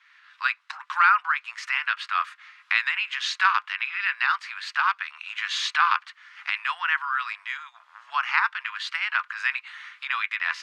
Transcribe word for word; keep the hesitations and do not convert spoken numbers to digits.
Like, groundbreaking stand-up stuff, and then he just stopped, and he didn't announce he was stopping. He just stopped, and no one ever really knew what happened to his stand-up, because then he, you know, he did S